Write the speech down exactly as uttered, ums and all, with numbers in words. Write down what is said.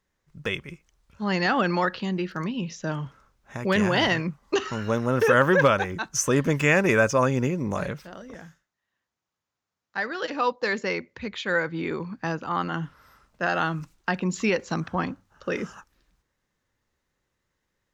baby. Well, I know, and more candy for me, so Heck win-win. Yeah. Win-win for everybody. Sleep and candy, that's all you need in life. I tell you. I really hope there's a picture of you as Anna that um I can see at some point, please.